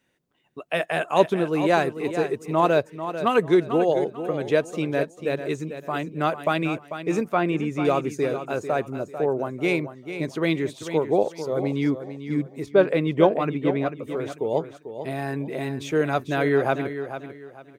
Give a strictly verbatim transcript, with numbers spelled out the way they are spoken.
Ultimately, yeah, it's a, it's not a it's not a good goal from a Jets team that that isn't find not finding isn't finding it easy. Obviously, aside from that four one game against the Rangers to score goals. So I mean, you you especially and you don't want to be giving up the first goal. And and sure enough, now you're having